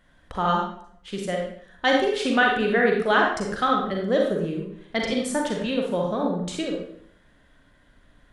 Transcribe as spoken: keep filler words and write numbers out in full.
"Pa," she said, "I think she might be very glad to come and live with you, and in such a beautiful home, too."